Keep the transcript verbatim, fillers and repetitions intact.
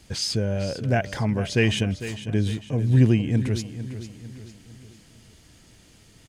this, uh, that conversation. It is a really interesting.